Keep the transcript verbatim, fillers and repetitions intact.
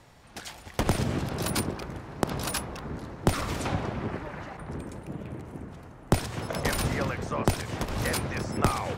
F T L exhausted. End this now.